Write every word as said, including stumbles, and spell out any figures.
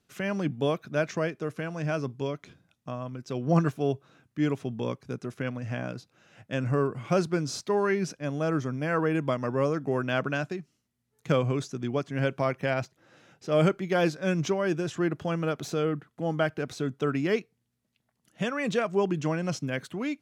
family book. That's right. Their family has a book. Um, it's a wonderful, beautiful book that their family has. And her husband's stories and letters are narrated by my brother, Gordon Abernathy, co-host of the What's in Your Head podcast. So I hope you guys enjoy this redeployment episode. Going back to episode thirty-eight. Henry and Jeff will be joining us next week.